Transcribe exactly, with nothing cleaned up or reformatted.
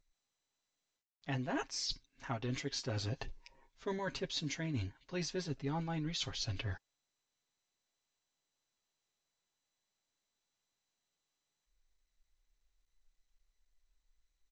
And that's how Dentrix does it. For more tips and training, please visit the Online Resource Center.